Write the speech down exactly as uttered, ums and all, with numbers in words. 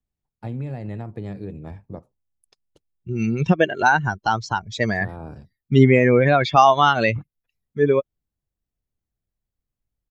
ไอ้มีอะไรแนะนำเป็นอย่างอื่นไหมแบบอืมถ้าเป็นร้านอาหารตามสั่งใช่ไหมใช่มีเมนูที่เราชอบมากเลยไม่รู้